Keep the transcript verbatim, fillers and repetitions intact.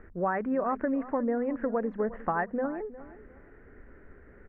Why do you offer me four million for what is worth five million?